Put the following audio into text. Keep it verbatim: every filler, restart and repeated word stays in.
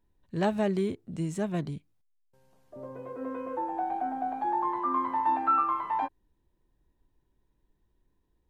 La vallée des avalés.